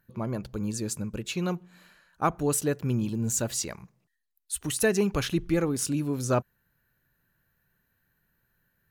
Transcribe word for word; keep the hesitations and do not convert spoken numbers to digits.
тот момент по неизвестным причинам, а после отменили насовсем. Спустя день пошли первые сливы в запад.